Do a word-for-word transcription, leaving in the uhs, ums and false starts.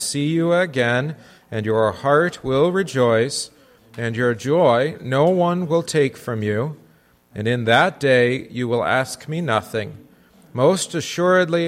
see you again, and your heart will rejoice, and your joy no one will take from you. And in that day you will ask me nothing. Most assuredly